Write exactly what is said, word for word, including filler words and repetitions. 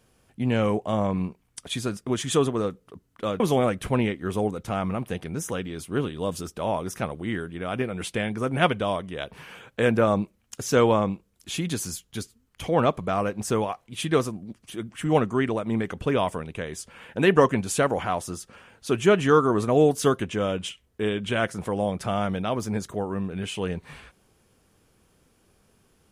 you know, um, she says, well, she shows up with a, uh, I was only like twenty-eight years old at the time, and I'm thinking, this lady is really loves this dog. It's kind of weird, you know. I didn't understand because I didn't have a dog yet, and um, so um, she just is just torn up about it, and so I, she doesn't. She, she won't agree to let me make a plea offer in the case, and they broke into several houses. So Judge Yerger was an old circuit judge in Jackson for a long time, and I was in his courtroom initially, and